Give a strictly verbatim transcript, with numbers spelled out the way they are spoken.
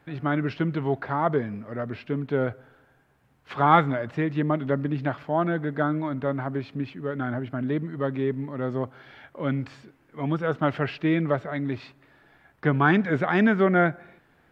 Ich meine bestimmte Vokabeln oder bestimmte Phrasen. Da erzählt jemand und dann bin ich nach vorne gegangen und dann habe ich mich über, nein, habe ich mein Leben übergeben oder so. Und man muss erstmal verstehen, was eigentlich gemeint ist. Eine so eine